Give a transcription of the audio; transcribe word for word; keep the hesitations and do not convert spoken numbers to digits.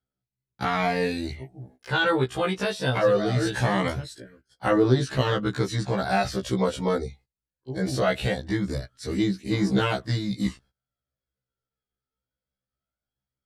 I Connor with twenty touchdowns. I released Connor. I released Connor because he's going to ask for too much money, Ooh. and so I can't do that. So he's he's not the.